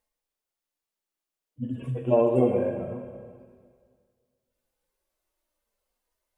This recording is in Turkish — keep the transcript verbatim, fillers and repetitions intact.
Gitmek lazım oraya ya.